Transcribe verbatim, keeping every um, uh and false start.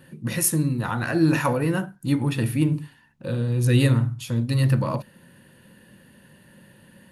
بحيث ان على الاقل اللي حوالينا يبقوا شايفين آه، زينا عشان الدنيا تبقى